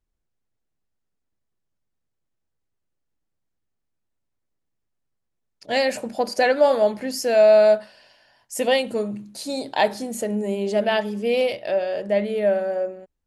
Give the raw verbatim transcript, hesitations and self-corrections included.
Ouais, je comprends totalement, mais en plus, euh, c'est vrai que qui, à qui ça n'est jamais arrivé euh, d'aller euh,